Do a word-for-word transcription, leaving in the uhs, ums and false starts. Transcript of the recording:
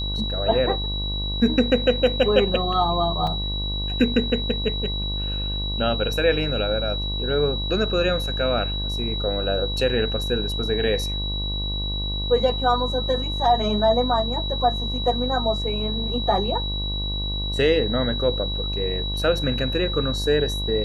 Pues caballero. Bueno, va, va, va. No, pero estaría lindo, la verdad. Y luego, ¿dónde podríamos acabar? Así como la cherry del pastel después de Grecia. Pues ya que vamos a aterrizar en Alemania, ¿te parece si terminamos en Italia? Sí, no, me copa, porque, ¿sabes? Me encantaría conocer este